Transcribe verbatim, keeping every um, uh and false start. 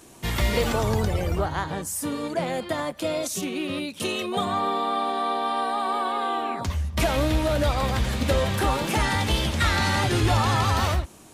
でもね忘れた景色も今日のどこかにあるの